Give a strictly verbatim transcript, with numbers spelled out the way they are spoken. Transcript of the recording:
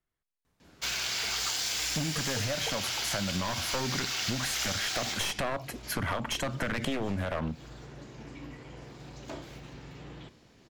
Unter der Herrschaft seiner Nachfolger wuchs der Stadtstaat zur Hauptstadt der Region heran.